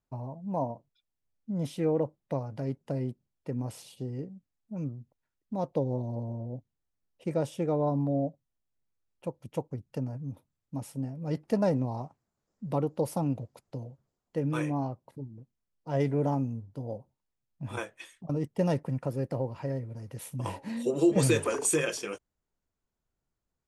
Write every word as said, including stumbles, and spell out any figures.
あ、まあ、西ヨーロッパは大体行ってますし、うん。まあ、あと、東側もちょくちょく行ってないますね。まあ、行ってないのは、バルト三国とデンはい。マーク、アイルランド、うん。はい。あの、行ってない国数えた方が早いぐらいですね。あ、ほぼほぼ先輩で制覇してます。